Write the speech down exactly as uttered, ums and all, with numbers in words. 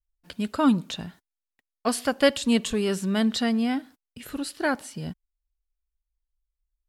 nie kończę. Ostatecznie czuję zmęczenie i frustrację.